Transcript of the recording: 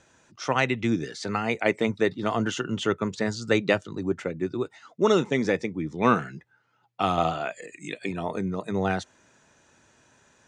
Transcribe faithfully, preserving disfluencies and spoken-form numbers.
try to do this. And I, I think that, you know, under certain circumstances, they definitely would try to do it. One of the things I think we've learned, uh, you know, in the, in the last